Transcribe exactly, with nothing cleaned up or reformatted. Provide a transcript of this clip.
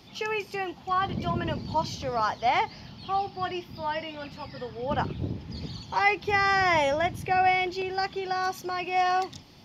Chewy's doing quite a dominant posture right there. Whole body floating on top of the water. Okay, let's go, Angie. Lucky last, my girl.